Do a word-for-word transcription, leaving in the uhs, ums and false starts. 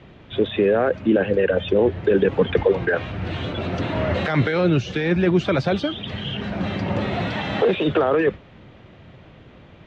sociedad y la generación del deporte colombiano. Campeón, ¿usted le gusta la salsa? Pues sí, claro, yo